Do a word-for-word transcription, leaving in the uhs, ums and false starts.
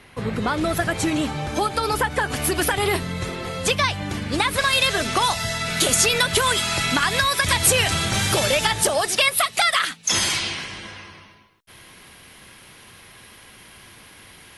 僕万能坂中に本当のサッカーが潰される。次回稲妻イレブンゴー化身の脅威万能坂中、これが超次元サッカーだ。